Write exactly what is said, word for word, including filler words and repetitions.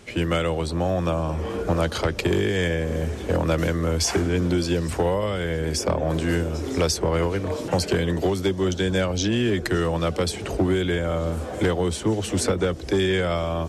Puis malheureusement, on a, on a craqué et, et on a même cédé une deuxième fois et ça a rendu la soirée horrible. Je pense qu'il y a une grosse débauche d'énergie et qu'on n'a pas su trouver les, euh, les ressources ou s'adapter à,